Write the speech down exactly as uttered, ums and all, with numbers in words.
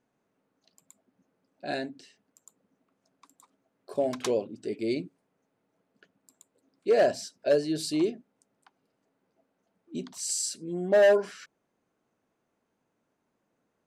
and control it again. Yes, as you see, it's more